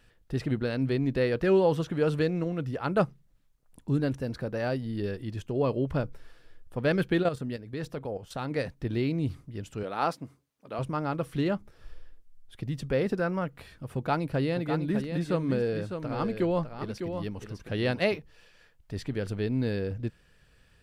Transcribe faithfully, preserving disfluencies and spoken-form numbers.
Det skal vi blandt andet vende i dag. Og derudover så skal vi også vende nogle af de andre udenlandsdanskere, der er i, i det store Europa. For hvad med spillere som Jannik Vestergaard, Sanka, Delaney, Jens Stryger Larsen, og der er også mange andre flere. Skal de tilbage til Danmark og få gang i karrieren igen, igen, lig, ligesom, igen, ligesom uh, Darami gjorde, eller skal de hjem og slutte karrieren af? Det skal vi altså vende uh, lidt.